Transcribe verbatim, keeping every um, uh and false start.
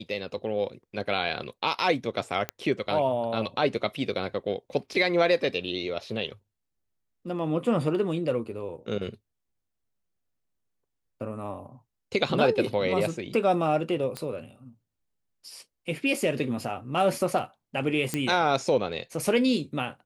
みたいなところ、だから、あの、あ、I とかさ、Q とか、あの、I とか P とかなんかこう、こっち側に割り当てたりはしないの？まあもちろんそれでもいいんだろうけど、うん。だろうな。手が離れてた方がやりやすい。まあ、手がまあある程度、そうだね。エフピーエス やるときもさ、マウスとさ、ダブリューエスディー だ。ああ、そうだね。そ、それに、まあ、